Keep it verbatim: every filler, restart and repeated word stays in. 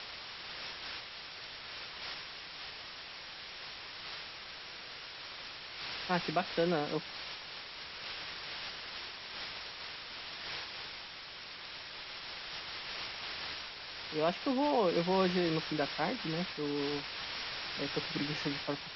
Ah, que bacana. Eu... eu acho que eu vou, eu vou hoje no fim da tarde, né? Que eu, eu tô com preguiça de fazer